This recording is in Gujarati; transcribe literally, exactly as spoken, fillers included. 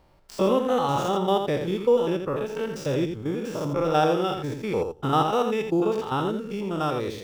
સમગ્ર આસામમાં કેથલિકો અને પ્રોટેસ્ટન્ટ સહિત વિવિધ સંપ્રદાયોના ખ્રિસ્તીઓ નાતાલને ખૂબ જ આનંદથી મનાવે છે.